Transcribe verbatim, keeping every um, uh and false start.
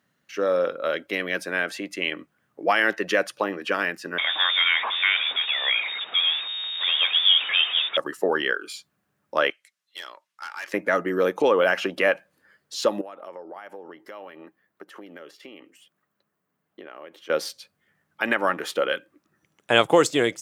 uh, game against an N F C team. Why aren't the Jets playing the Giants in every four years? Like, you know, I think that would be really cool. It would actually get somewhat of a rivalry going between those teams. You know, it's just, I never understood it. And of course, you know,